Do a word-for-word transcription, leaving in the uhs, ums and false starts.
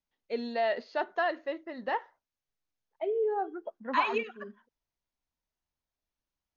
ال- الشطة الفلفل ده. ايوه، برافو برافو ايوه. عليكي.